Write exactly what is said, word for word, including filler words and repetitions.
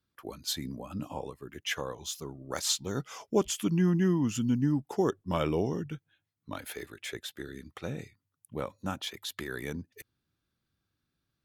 One scene one, Oliver to Charles the Wrestler. What's the new news in the new court, my lord? My favorite Shakespearean play. Well, not Shakespearean.